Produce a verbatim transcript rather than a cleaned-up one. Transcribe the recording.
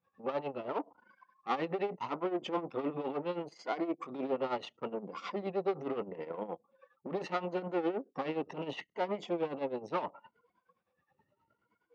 그거 아닌가요? 아이들이 밥을 좀 덜 먹으면 쌀이 굳으려나 싶었는데 할 일이 더 늘었네요. 우리 상전들 다이어트는 식단이 중요하다면서